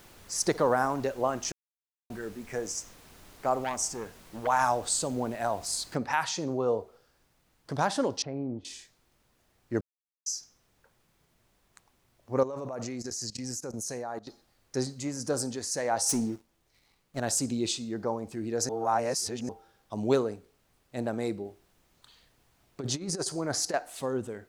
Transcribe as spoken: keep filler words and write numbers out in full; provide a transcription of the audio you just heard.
stick around at lunch because God wants to wow someone else. Compassion will, compassion will change your business. What I love about Jesus is Jesus doesn't say, I, does, Jesus doesn't just say, I see you and I see the issue you're going through. He doesn't, oh, I, I'm willing and I'm able. But Jesus went a step further.